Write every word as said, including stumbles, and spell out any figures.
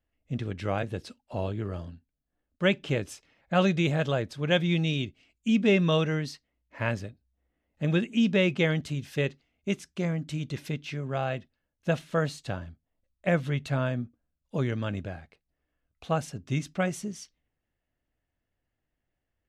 into a drive that's all your own. Brake kits, L E D headlights, whatever you need, eBay Motors has it. And with eBay Guaranteed Fit, it's guaranteed to fit your ride the first time, every time, or your money back. Plus, at these prices,